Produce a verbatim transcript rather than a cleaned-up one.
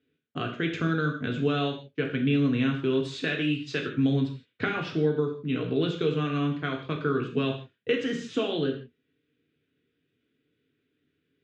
Uh, Trey Turner as well, Jeff McNeil in the outfield, Seti, Cedric Mullins, Kyle Schwarber, you know, the list goes on and on, Kyle Tucker as well. It's a solid